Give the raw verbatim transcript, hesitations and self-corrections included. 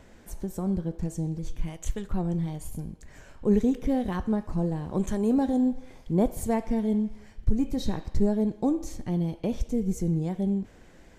Besondere Persönlichkeit willkommen heißen. Ulrike Rabmer-Koller, Unternehmerin, Netzwerkerin, politische Akteurin und eine echte Visionärin.